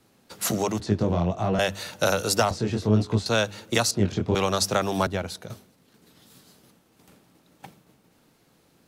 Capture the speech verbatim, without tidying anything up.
v úvodu citoval, ale zdá se, že Slovensko se jasně připojilo na stranu Maďarska.